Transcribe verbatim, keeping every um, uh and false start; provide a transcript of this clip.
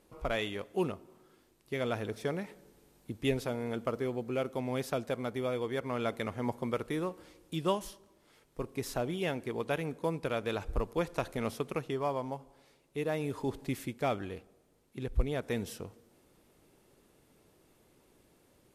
para ello. Uno, llegan las elecciones y piensan en el Partido Popular como esa alternativa de gobierno en la que nos hemos convertido. Y dos, porque sabían que votar en contra de las propuestas que nosotros llevábamos era injustificable y les ponía tenso.